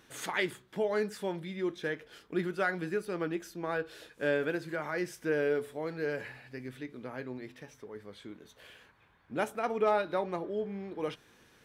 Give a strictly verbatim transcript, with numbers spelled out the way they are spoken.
Five Points vom Videocheck. Und ich würde sagen, wir sehen uns dann beim nächsten Mal, äh, wenn es wieder heißt, äh, Freunde der gepflegten Unterhaltung, ich teste euch was Schönes. Lasst ein Abo da, Daumen nach oben oder